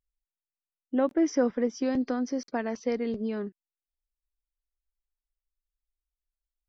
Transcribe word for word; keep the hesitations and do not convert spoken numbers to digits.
López se ofreció entonces para hacer el guion.